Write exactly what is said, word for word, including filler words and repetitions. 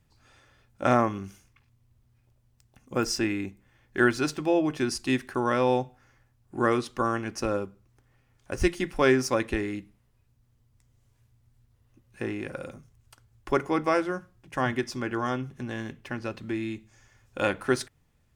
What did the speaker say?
Um, let's see. Irresistible, which is Steve Carell, Rose Byrne. It's a, I think he plays like a, a uh, political advisor to try and get somebody to run, and then it turns out to be uh, Chris